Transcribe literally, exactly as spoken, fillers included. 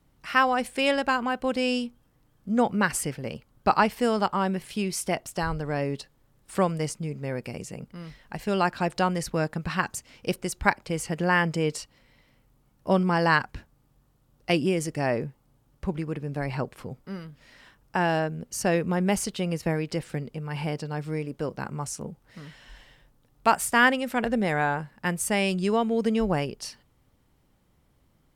How I feel about my body, not massively, but I feel that I'm a few steps down the road from this nude mirror gazing. Mm. I feel like I've done this work, and perhaps if this practice had landed on my lap eight years ago, probably would have been very helpful. Mm. Um, so my messaging is very different in my head, and I've really built that muscle. Mm. But standing in front of the mirror and saying, you are more than your weight,